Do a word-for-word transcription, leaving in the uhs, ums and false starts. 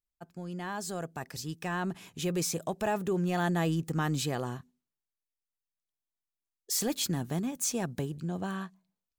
Můj názor, pak říkám, že by si opravdu měla najít manžela. Slečna Venecia Bejdnová